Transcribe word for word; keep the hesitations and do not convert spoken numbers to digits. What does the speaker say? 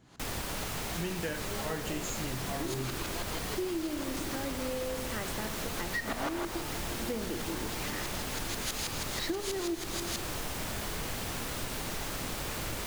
I mean the R J C and R O E. روستای سرسبز و قشنگ زندگی می‌کرد. شغل او